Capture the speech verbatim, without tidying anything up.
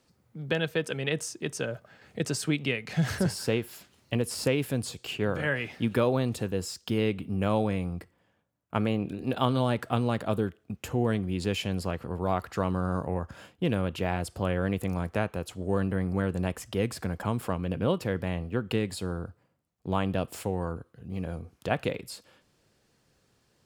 benefits. I mean, it's it's a it's a sweet gig. It's safe and it's safe and secure. Very. You go into this gig knowing, I mean, unlike unlike other touring musicians like a rock drummer or, you know, a jazz player or anything like that that's wondering where the next gig's going to come from. In a military band, your gigs are lined up for, you know, decades.